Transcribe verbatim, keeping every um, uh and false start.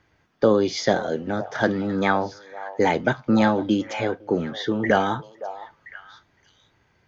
Tôi sợ nó thân nhau lại bắt nhau đi theo cùng xuống đó